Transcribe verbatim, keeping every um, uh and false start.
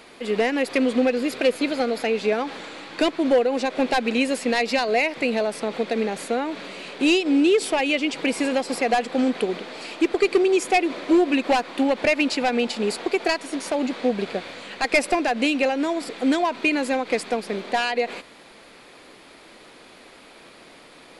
Nós temos números expressivos na nossa região. Campo Mourão já contabiliza sinais de alerta em relação à contaminação e nisso aí a gente precisa da sociedade como um todo. E por que que o Ministério Público atua preventivamente nisso? Porque trata-se de saúde pública. A questão da dengue, ela não, não apenas é uma questão sanitária,